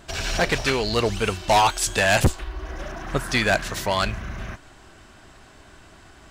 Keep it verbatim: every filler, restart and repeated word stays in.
I could do a little bit of box death. Let's do that for fun.